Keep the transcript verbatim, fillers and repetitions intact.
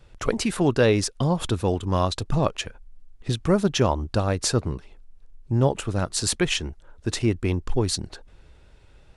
Twenty-four days after Voldemar's departure, his brother John died suddenly, not without suspicion that he had been poisoned.